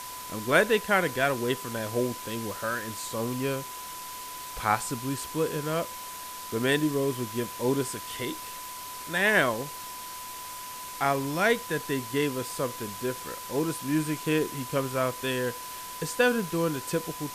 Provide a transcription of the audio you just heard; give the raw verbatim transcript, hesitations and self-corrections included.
I'm glad they kind of got away from that whole thing with her and Sonya possibly splitting up. But Mandy Rose would give Otis a cake. Now, I like that they gave us something different. Otis' music hit. He comes out there. Instead of doing the typical